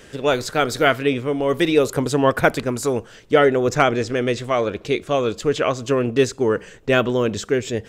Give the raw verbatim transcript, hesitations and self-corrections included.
Like, comment, subscribe for more videos, coming some more content coming soon. You already know what time it is, man. Make sure you follow the Kick, follow the Twitch, also join the Discord down below in the description.